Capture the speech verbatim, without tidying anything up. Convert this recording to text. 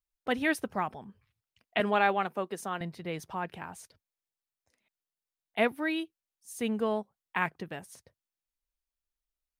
But here's the problem, and what I want to focus on in today's podcast. Every single activist